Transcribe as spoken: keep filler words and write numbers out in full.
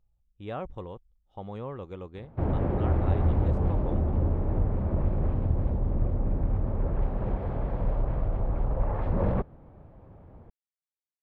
ইয়াৰ ফলত সময়ৰ লগে লগে আপোনাৰ আয় যথেষ্ট কম হ'ব।